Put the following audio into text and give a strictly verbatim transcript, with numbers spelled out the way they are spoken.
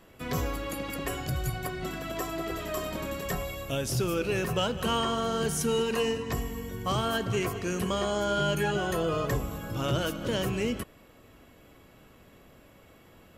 असुर बकासुर आदिक मारो भक्तन